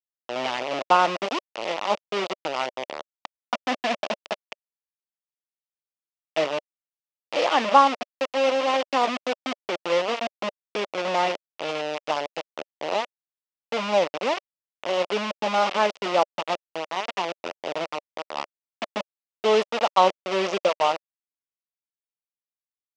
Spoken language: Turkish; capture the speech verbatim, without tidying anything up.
Yani ben e, astroloji falan yapıyorum. Evet. E, yani ben işte bu aralar kendi sesimi seviyorum. Bunlar e, yani çok seviyor. Bu ne oluyor? E, benim sana her şeyi yapma hakkım var. Her şeyi söyleme hakkım var. Dolayısıyla astroloji de var.